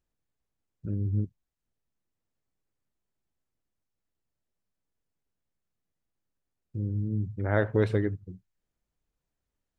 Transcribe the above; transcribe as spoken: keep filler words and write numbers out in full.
مهم. مهم. دي حاجة كويسة جدا.